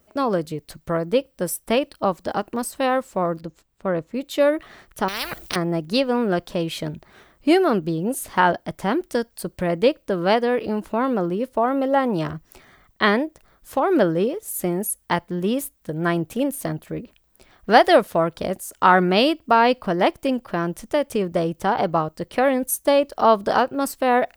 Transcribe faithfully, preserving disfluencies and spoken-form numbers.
technology to predict the state of the atmosphere for the for a future time and a given location. Human beings have attempted to predict the weather informally for millennia, and formally since at least the nineteenth century. Weather forecasts are made by collecting quantitative data about the current state of the atmosphere